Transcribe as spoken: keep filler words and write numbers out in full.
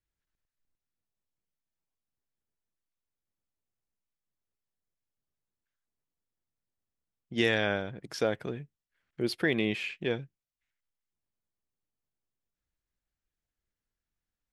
Yeah, exactly. It was pretty niche. Yeah.